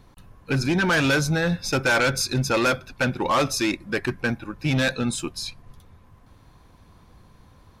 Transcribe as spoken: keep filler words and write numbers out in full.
Îți vine mai lezne să te arăți înțelept pentru alții decât pentru tine însuți.